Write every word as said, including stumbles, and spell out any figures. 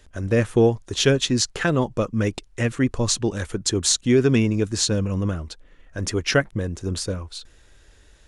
and therefore the churches cannot but make every possible effort to obscure the meaning of the Sermon on the Mount and to attract men to themselves.